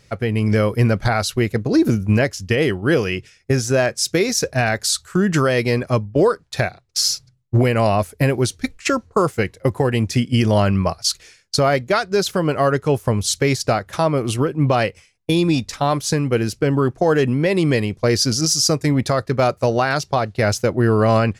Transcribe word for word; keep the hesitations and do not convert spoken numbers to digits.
happening, though, in the past week, I believe the next day, really, is that SpaceX Crew Dragon abort test went off, and it was picture perfect, according to Elon Musk. So I got this from an article from space dot com. It was written by Amy Thompson, but has been reported many, many places. This is something we talked about the last podcast that we were on